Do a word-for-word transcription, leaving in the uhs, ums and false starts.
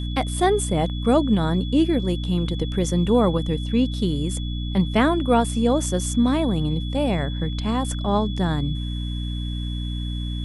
At sunset, Grognon eagerly came to the prison door with her three keys and found Graciosa smiling and fair, her task all done.